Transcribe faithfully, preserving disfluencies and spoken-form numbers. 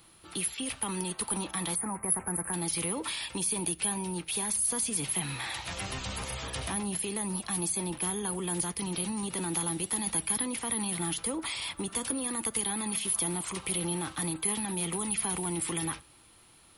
Ifiry tamin'ny tokony andraisana ho mpiasa-panjakana azy ireo ny syndicat-ny mpiasa six F M. Any ivelany any Senegal olon-jato indray ny nidina an-dalambe tany Dakar ny farany herinandro teo mitaky ny anatanterahana ny fifidianana filoham-pirenena any an-toerana mialoha ny faharoan'ny volana